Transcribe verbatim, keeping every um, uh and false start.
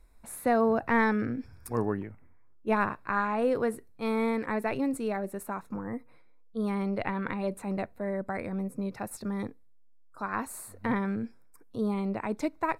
So, um, where were you? Yeah, I was in, I was at U N C, I was a sophomore, and um, I had signed up for Bart Ehrman's New Testament class, um, and I took that